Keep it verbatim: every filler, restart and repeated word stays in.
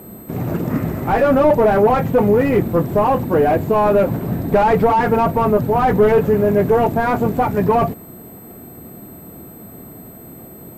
I don't know, but I watched them leave from Salisbury. I saw the guy driving up on the flybridge, and then the girl passed him something to go up.